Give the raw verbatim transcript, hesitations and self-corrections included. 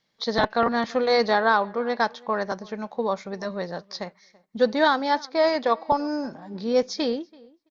সে যার কারণে আসলে যারা আউটডোরে কাজ করে তাদের জন্য খুব অসুবিধা হয়ে যাচ্ছে। যদিও আমি আজকে যখন গিয়েছি